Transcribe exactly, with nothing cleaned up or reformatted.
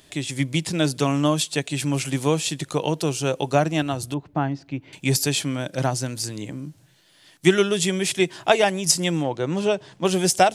jakieś wybitne zdolności, jakieś możliwości, tylko o to, że ogarnia nas Duch Pański i jesteśmy razem z Nim. Wielu ludzi myśli, a ja nic nie mogę, może, może wystarczy